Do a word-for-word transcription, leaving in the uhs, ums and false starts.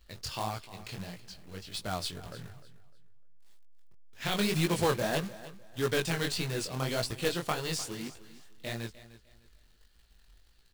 and talk and connect with your spouse or your partner. How many of you before bed, your bedtime routine is, oh my gosh, the kids are finally asleep, and it,